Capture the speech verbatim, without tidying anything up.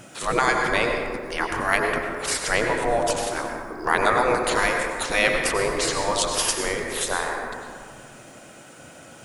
For an opening, the upper end, a stream of water fell, ran along the cave, clear between shores of smooth sand.